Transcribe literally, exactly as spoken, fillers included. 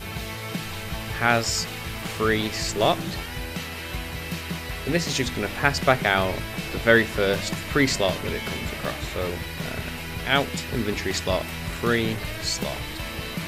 has free slot, and this is just going to pass back out the very first free slot that it comes across. So uh, out inventory slot, free slot.